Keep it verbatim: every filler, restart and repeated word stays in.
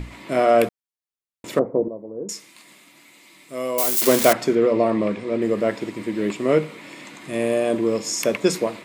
uh, threshold level is. Oh, I went back to the alarm mode. Let me go back to the configuration mode, and we'll set this one.